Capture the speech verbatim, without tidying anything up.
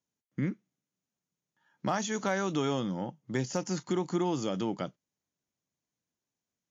ん?毎週火曜土曜の別冊袋クローズはどうか。